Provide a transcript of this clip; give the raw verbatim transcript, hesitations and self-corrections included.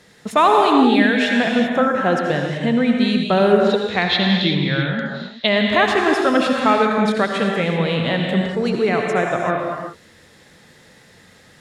The following year, she met her third husband, Henry D. Buzz Passion Junior, and Passion was from a Chicago construction family and completely outside the art.